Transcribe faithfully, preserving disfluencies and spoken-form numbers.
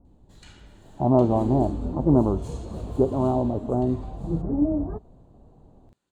I remember going, man, I can remember getting around with my friends.